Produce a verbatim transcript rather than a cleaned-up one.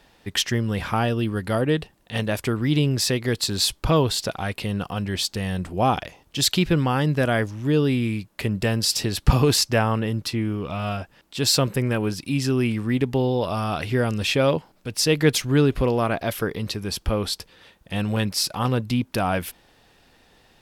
extremely highly regarded, and after reading Segertz's post, I can understand why. Just keep in mind that I really condensed his post down into uh, just something that was easily readable uh, here on the show, but Segertz really put a lot of effort into this post and went on a deep dive.